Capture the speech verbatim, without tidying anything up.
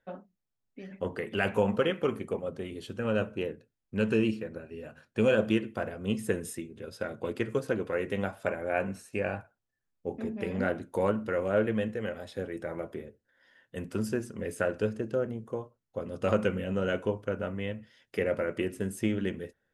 No, dime. Ok, la compré porque como te dije, yo tengo la piel, no te dije en realidad, tengo la piel para mí sensible, o sea, cualquier cosa que por ahí tenga fragancia o que tenga Ujú. alcohol probablemente me vaya a irritar la piel. Entonces me saltó este tónico cuando estaba terminando la compra también, que era para piel sensible,